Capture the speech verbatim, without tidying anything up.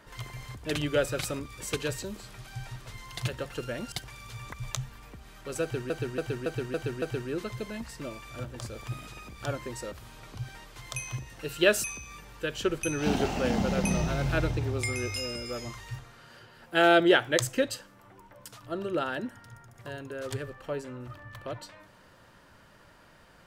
Maybe you guys have some suggestions at Doctor Banks. Was that the real, the real, the real, the real, the real, the real Doctor Banks? No, I don't think so. I don't think so. If yes, that should have been a really good player, but I don't know. I, I don't think it was the uh, that one. Um, yeah, next kit on the line, and uh, we have a poison pot.